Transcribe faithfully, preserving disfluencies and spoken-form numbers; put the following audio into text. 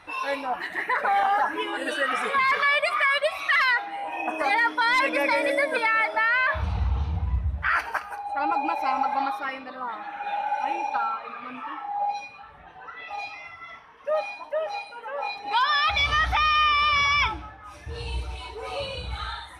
Ano? Inis na, inis na. Inis na, inis na. Yan po, inis na, inis na si Ana. Saka magmasa, magmamasa yung dalawa. Ay, kain naman ito. Go, Ate Masen!